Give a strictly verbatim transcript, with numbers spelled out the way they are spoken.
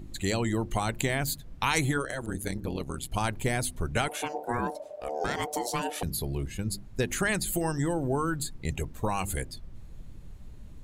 Scale your podcast? I Hear Everything delivers podcast production, growth, and monetization solutions that transform your words into profit.